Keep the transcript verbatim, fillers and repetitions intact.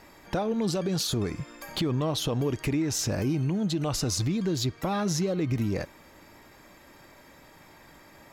Tal nos abençoe, que o nosso amor cresça e inunde nossas vidas de paz e alegria.